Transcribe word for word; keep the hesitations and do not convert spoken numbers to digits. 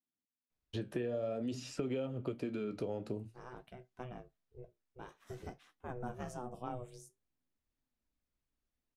J'étais à Mississauga, à côté de Toronto. Ah, ok, pas le, le- bah, pas le mauvais endroit où visiter.